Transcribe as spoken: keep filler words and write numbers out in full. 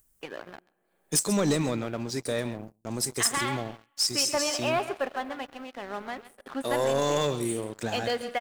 Qué dolor. Es como el emo, ¿no? La música emo, la música Ajá. screamo. Sí, Sí, sí, también sí. era súper fan de My Chemical Romance, justamente. Obvio, claro. Entonces